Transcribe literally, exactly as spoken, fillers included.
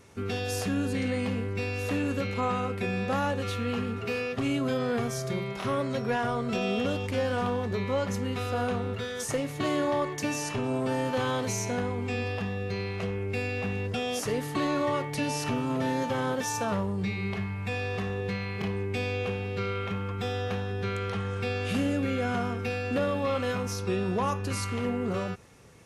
Susie Lee, through the park and by the tree, we will rest upon the ground and look at all the bugs we found. Safely walk to school without a sound. Safely walk to school without a sound. Here we are, no one else, we walk to school on